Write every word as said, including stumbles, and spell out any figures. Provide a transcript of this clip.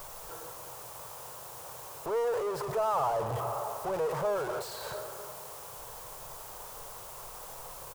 Where is God when it hurts?